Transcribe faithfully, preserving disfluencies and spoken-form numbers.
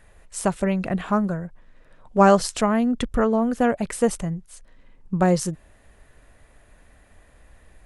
suffering and hunger, whilst trying to prolong their existence by